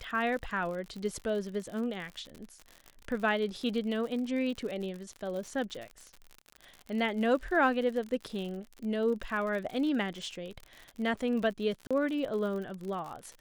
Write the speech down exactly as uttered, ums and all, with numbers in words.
entire power to dispose of his own actions, provided he did no injury to any of his fellow subjects, and that no prerogative of the king, no power of any magistrate, nothing but the authority alone of laws,